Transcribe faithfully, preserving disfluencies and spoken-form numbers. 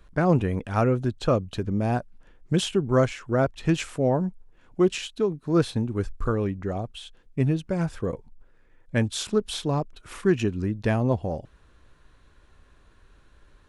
Bounding out of the tub to the mat, Mister Brush wrapped his form, which still glistened with pearly drops, in his bathrobe, and slip-slopped frigidly down the hall.